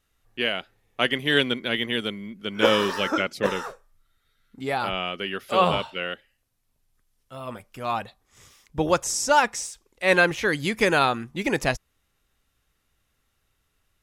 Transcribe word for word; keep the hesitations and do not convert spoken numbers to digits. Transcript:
Yeah, I can hear in the I can hear the the nose like that sort of. Yeah, uh, that you're filled oh. up there. Oh my god! But what sucks, and I'm sure you can um you can attest.